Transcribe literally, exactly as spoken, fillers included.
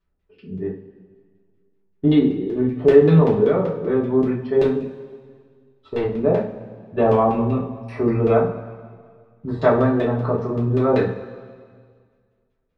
Şimdi bir ritüelin oluyor ve bu ritüelin şeyinde devamını sürdüren dışarıdan gelen katılımcılar